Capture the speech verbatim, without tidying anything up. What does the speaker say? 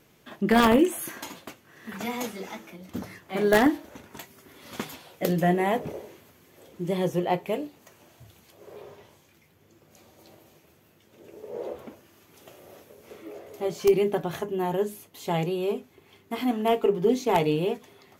جايز جهز الاكل. هلا البنات جهزوا الاكل. هاي شيرين طبختنا رز بشعريه، نحن بناكل بدون شعريه